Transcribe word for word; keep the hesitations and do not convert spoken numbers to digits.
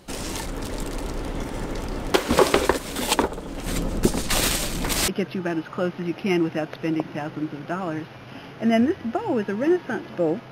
It gets you about as close as you can without spending thousands of dollars. And then this bow is a Renaissance bow.